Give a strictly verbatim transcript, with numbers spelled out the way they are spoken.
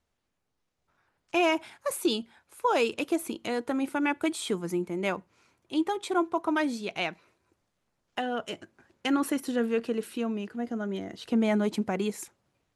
É, assim, foi. É que assim, eh, também foi uma época de chuvas, entendeu? Então tirou um pouco a magia. É, eu, eu eu não sei se tu já viu aquele filme, como é que é o nome? É? Acho que é Meia-Noite em Paris.